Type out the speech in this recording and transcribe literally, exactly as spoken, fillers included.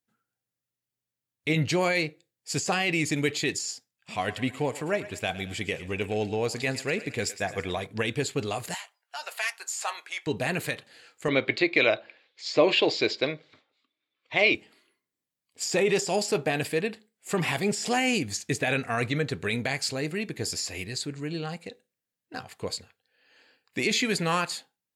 enjoy societies in which it's hard to be caught for rape. Does that mean we should get rid of all laws against rape? Because that would like rapists would love that. No, the fact that some people benefit from a particular social system. Hey, sadists also benefited from having slaves. Is that an argument to bring back slavery because the sadists would really like it? No, of course not. The issue is not